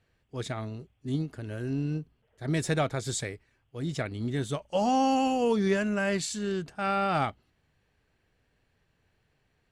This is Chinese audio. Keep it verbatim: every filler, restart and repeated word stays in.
我想您可能还没猜到他是谁，我一讲您一定说哦，原来是他。